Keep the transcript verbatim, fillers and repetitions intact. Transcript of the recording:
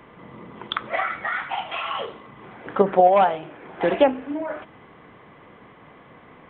Good boy. Do it again.